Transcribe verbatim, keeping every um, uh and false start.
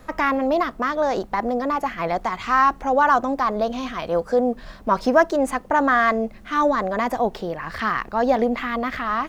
อาการมันไม่หนักมากเลยอีกแป๊บนึงก็น่าจะหายแล้วแต่ถ้าเพราะว่าเราต้องการเร่งให้หายเร็วขึ้นหมอคิดว่ากินสักประมาณห้าวันก็น่าจะโอเคแล้วค่ะก็อย่าลืมทานนะคะ